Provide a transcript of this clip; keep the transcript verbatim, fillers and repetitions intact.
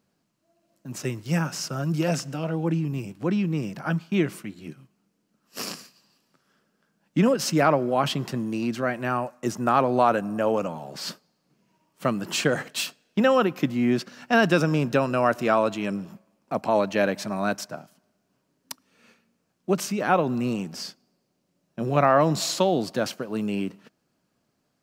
and saying, yes, son, yes, daughter, what do you need? What do you need? I'm here for you. You know what Seattle, Washington needs right now is not a lot of know-it-alls from the church. You know what it could use? And that doesn't mean don't know our theology and apologetics and all that stuff. What Seattle needs and what our own souls desperately need